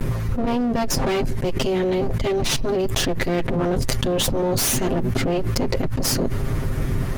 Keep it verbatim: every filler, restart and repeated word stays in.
Weinberg's wife Becky unintentionally triggered one of the tour's most celebrated episodes.